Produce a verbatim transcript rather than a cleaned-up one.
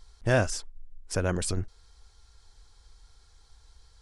"Yes," said Emerson.